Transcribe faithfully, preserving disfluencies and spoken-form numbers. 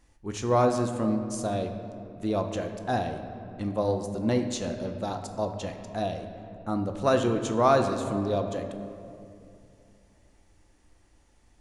which arises from, say, the object A, involves the nature of that object A, and the pleasure which arises from the object